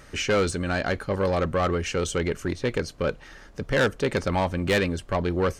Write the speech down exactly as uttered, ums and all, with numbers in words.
shows. I mean, I, I cover a lot of Broadway shows, so I get free tickets, but the pair of tickets I'm often getting is probably worth